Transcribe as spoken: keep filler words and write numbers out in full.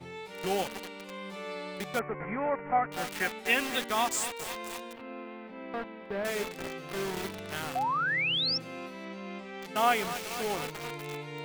joy. Because of your partnership in the gospel. Today, now. I am sure